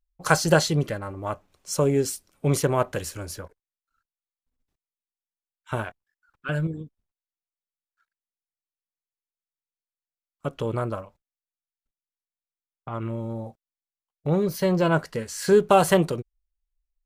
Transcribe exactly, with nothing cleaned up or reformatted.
貸し出しみたいなのもあ、そういうお店もあったりするんですよ。はい。あれも、あと、なんだろう。あの、温泉じゃなくて、スーパー銭湯